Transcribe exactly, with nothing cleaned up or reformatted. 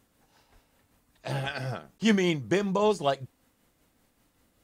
You mean bimbos like